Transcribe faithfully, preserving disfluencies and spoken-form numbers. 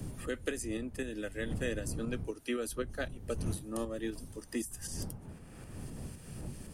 Fue presidente de la Real Federación Deportiva Sueca y patrocinó a varios deportistas.